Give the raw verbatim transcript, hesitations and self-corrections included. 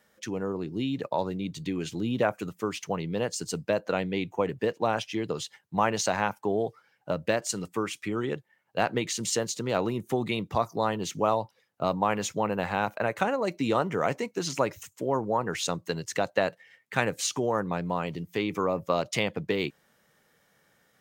to an early lead. All they need to do is lead after the first twenty minutes. It's a bet that I made quite a bit last year, those minus a half goal uh, bets in the first period. That makes some sense to me. I lean full game puck line as well, uh, minus one and a half. And I kind of like the under. I think this is like four one or something. It's got that kind of score in my mind in favor of uh, Tampa Bay.